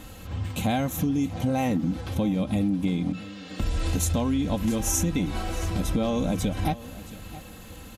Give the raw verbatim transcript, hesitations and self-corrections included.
Carefully plan for your endgame, the story of your city, as well as your